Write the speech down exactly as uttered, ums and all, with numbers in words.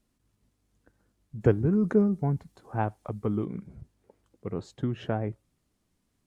The little girl wanted to have a balloon, but was too shy.